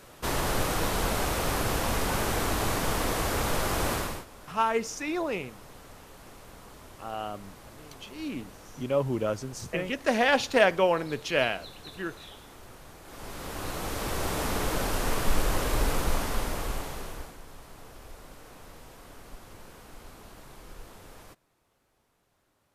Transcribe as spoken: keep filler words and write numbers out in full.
High ceiling. Um, jeez. You know who doesn't stink? And get the hashtag going in the chat. If you're...